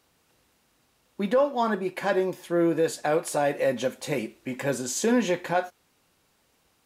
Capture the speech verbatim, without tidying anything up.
We don't want to be cutting through this outside edge of tape, because as soon as you cut